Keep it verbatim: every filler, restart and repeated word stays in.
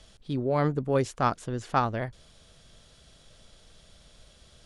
He warmed the boy's thoughts of his father.